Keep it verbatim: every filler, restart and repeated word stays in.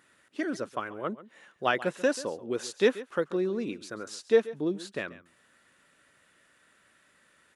Here's a fine one. Like a thistle, with stiff prickly leaves and a stiff blue stem.